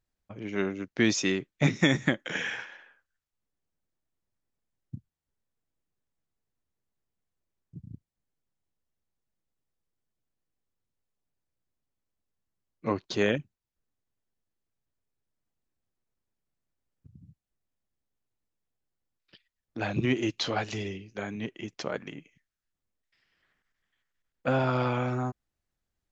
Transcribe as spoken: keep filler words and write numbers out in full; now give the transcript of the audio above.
Je, je peux essayer. Ok. La nuit étoilée. La nuit étoilée.